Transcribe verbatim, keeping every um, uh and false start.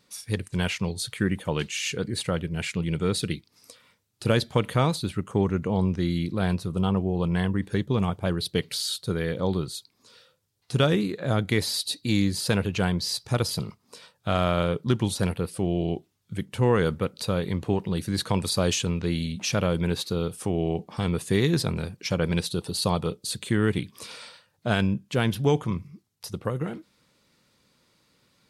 head of the National Security College at the Australian National University. Today's podcast is recorded on the lands of the Ngunnawal and Ngambri people, and I pay respects to their elders. Today, our guest is Senator James Paterson, uh, Liberal Senator for Victoria, but uh, importantly for this conversation, the Shadow Minister for Home Affairs and the Shadow Minister for Cyber Security. And James, welcome to the program.